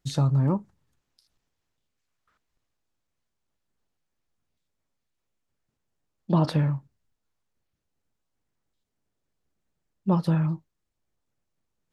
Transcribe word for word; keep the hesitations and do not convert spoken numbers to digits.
이지 않아요? 맞아요. 맞아요.